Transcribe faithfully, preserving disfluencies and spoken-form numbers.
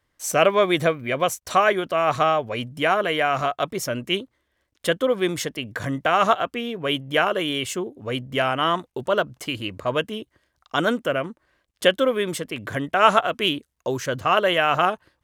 सर्वविधव्यवस्थायुताः वैद्यालयाः अपि सन्ति, चतुर्विंशतिघण्टाः अपि वैद्यालयेषु वैद्यानाम् उपलब्धिः भवति, अनन्तरं चतुर्विंशतिघण्टाः अपि औषधालयाः